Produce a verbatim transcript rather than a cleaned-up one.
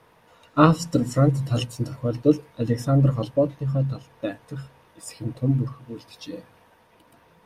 Австри Францад халдсан тохиолдолд Александр холбоотныхоо талд дайтах эсэх нь тун бүрхэг үлджээ.